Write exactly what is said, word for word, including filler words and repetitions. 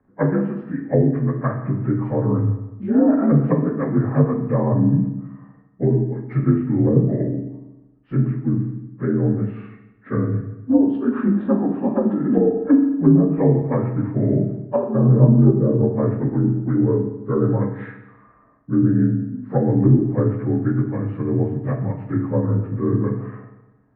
I guess it's the ultimate act of decluttering. Yeah, and it's something that we haven't done or to this level since we've been on this journey. No, it's making yourself fun, dude. Well, we had sold the place before, oh, and we moved out of a place, but we, we were very much moving in from a little place to a bigger place, so there wasn't that much decluttering to do. But